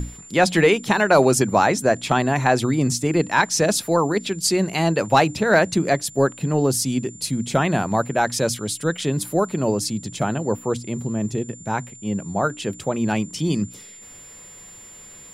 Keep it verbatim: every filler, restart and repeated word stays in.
Yesterday, Canada was advised that China has reinstated access for Richardson and Viterra to export canola seed to China. Market access restrictions for canola seed to China were first implemented back in March of twenty nineteen.